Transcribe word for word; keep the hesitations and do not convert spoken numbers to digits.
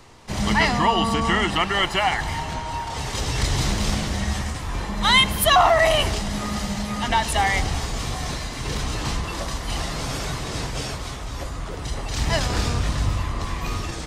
The control center is under attack. I'm sorry! I'm not sorry.